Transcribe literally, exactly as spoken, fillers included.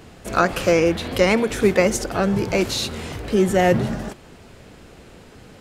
arcade game which will be based on the H P Z